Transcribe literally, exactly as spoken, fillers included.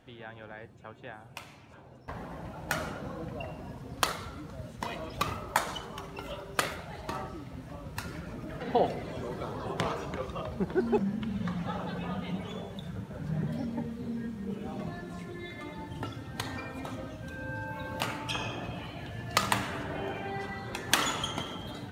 李阳有来桥下。哦，